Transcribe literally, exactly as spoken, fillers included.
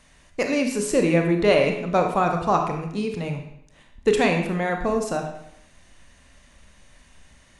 It leaves the city every day about five o'clock in the evening. The train for Mariposa.